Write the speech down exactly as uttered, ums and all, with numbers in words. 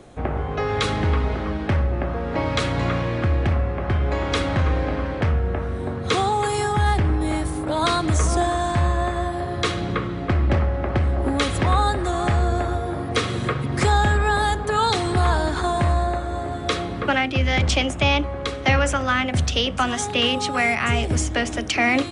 When I do the chin stand, there was a line of tape on the stage where I was supposed to turn.